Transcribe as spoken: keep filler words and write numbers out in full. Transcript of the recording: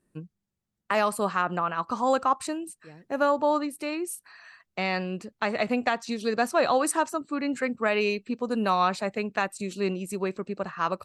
I also have non-alcoholic options yeah. available these days. And I, I think that's usually the best way. Always have some food and drink ready, people to nosh. I think that's usually an easy way for people to have a